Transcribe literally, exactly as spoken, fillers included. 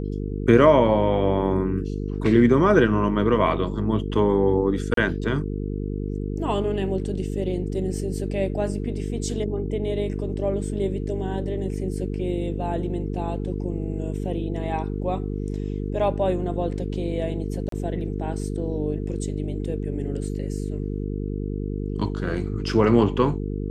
Però con il lievito madre non ho mai provato, è molto differente? No, non è molto differente, nel senso che è quasi più difficile mantenere il controllo sul lievito madre, nel senso che va alimentato con farina e acqua, però poi una volta che hai iniziato a fare l'impasto il procedimento è più o meno lo stesso. Ok, ci vuole molto?